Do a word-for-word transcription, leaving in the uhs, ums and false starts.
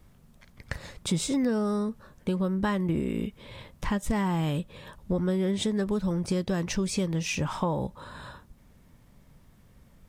只是呢，灵魂伴侣他在我们人生的不同阶段出现的时候，